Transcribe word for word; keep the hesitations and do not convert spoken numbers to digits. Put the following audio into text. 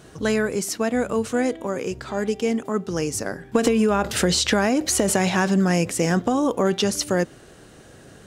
Layer a sweater over it or a cardigan or blazer. Whether you opt for stripes, as I have in my example, or just for a